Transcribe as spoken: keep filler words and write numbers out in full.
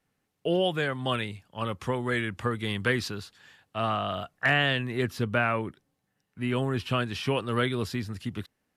all their money on a prorated per-game basis, uh, and it's about the owners trying to shorten the regular season to keep it